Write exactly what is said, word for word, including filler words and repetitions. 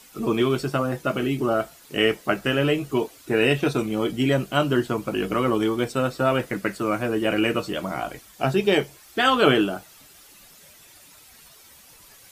Lo único que se sabe de esta película es parte del elenco, que de hecho se unió Gillian Anderson, pero yo creo que lo único que se sabe es que el personaje de Jared Leto se llama Ares. Así que tengo que verla.